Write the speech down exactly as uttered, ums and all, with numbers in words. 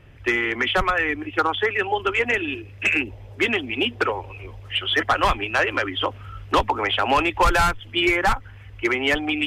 Te, me llama, me dice, Roseli, Edmundo, ¿viene el viene el ministro? Yo sepa, no, a mí nadie me avisó. No, porque me llamó Nicolás Viera, que venía el ministro.